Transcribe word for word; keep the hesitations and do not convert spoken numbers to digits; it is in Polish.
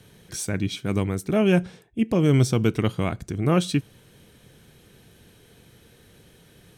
z serii Świadome Zdrowie i powiemy sobie trochę o aktywności.